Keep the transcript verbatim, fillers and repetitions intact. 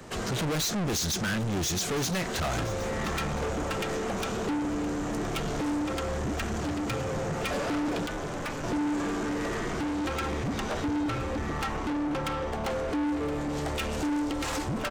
that a Western businessman uses for his necktie.